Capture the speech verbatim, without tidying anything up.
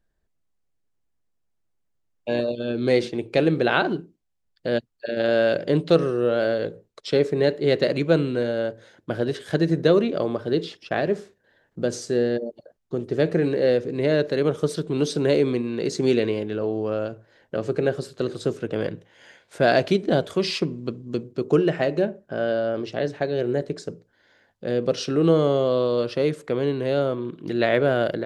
آه ماشي، نتكلم بالعقل. آه آه انتر، آه كنت شايف ان هي هي تقريبا آه ما خدتش، خدت الدوري او ما خدتش، مش عارف. بس آه كنت فاكر ان آه ان هي تقريبا خسرت من نص النهائي من اي سي ميلان، يعني لو آه لو فاكر انها خسرت ثلاثة صفر كمان. فاكيد هتخش ب ب بكل حاجه، آه مش عايز حاجه غير انها تكسب. آه برشلونه شايف كمان ان هي اللاعيبه